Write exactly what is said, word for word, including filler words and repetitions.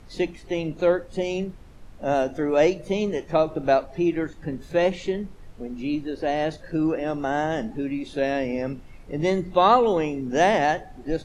sixteen thirteen uh, through eighteen that talked about Peter's confession when Jesus asked, "Who am I and who do you say I am?" And then following that, just